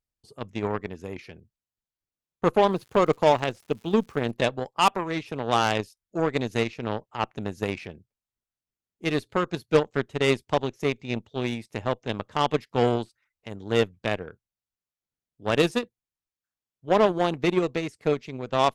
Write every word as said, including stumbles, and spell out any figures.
of the organization. Performance Protocol has the blueprint that will operationalize organizational optimization. It is purpose-built for today's public safety employees to help them accomplish goals and live better. What is it? one oh one video-based coaching with off